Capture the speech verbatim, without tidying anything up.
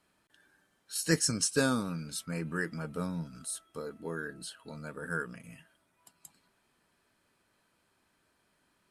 Sticks and stones may break my bones, but words will never hurt me.